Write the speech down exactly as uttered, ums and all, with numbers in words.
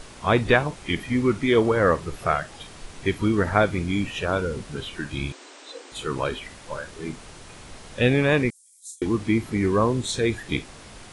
I doubt if you would be aware of the fact if we were having you shadowed, Mister Dean, said Sir Leicester quietly. And in any case, it would be for your own safety.